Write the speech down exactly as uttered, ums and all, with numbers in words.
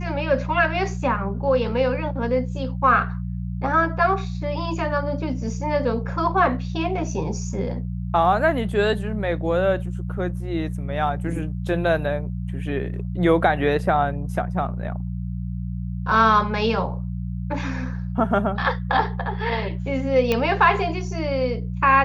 是没有从来没有想过，也没有任何的计划。然后当时印象当中就只是那种科幻片的形式。啊，那你觉得就是美国的就是科技怎么样？就是真的能就是有感觉像你想象的那样吗？啊，没有。就是有没有发现，就是他